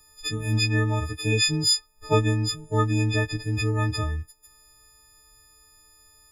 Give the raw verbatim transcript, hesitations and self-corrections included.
To engineer modifications, plugins, or be injected into runtime.